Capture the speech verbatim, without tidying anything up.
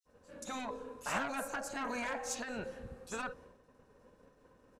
to have a, such a reaction to the